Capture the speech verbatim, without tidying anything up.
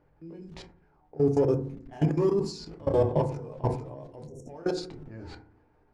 over animals uh, of, the, of, the, of the forest. Yes.